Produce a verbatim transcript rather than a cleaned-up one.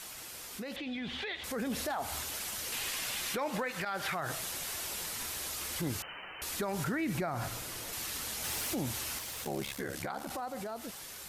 making you fit for himself. Don't break God's heart. Hmm. Don't grieve God. Hmm. Holy Spirit. God the Father, God the